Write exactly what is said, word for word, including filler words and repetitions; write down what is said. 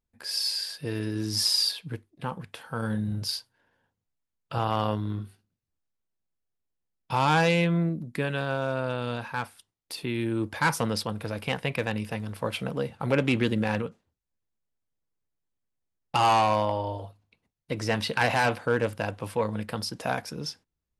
is re not returns. Um, I'm gonna have to pass on this one because I can't think of anything, unfortunately. I'm gonna be really mad with. Oh, exemption. I have heard of that before when it comes to taxes.